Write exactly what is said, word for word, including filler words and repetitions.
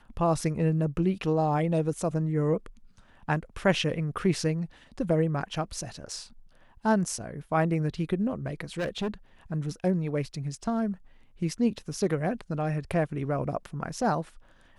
passing in an oblique line over southern Europe, and pressure increasing to very much upset us. And so, finding that he could not make us wretched, and was only wasting his time, he sneaked the cigarette that I had carefully rolled up for myself,